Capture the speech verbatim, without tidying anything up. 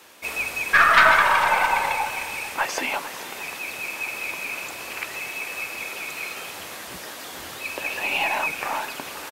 I see him. There's a hand out front.